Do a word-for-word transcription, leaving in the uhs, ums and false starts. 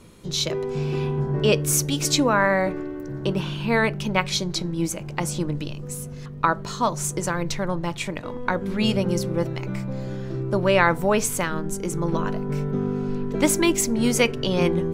It speaks to our inherent connection to music as human beings. Our pulse is our internal metronome. Our breathing is rhythmic. The way our voice sounds is melodic. This makes music in